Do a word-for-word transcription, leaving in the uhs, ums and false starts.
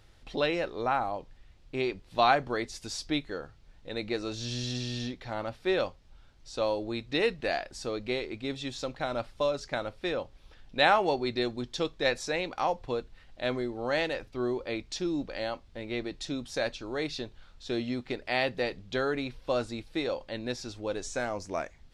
play it loud, it vibrates the speaker and it gives a zzz kind of feel. So we did that. So it, gave, it gives you some kind of fuzz kind of feel. Now what we did, we took that same output and we ran it through a tube amp and gave it tube saturation so you can add that dirty fuzzy feel. And this is what it sounds like.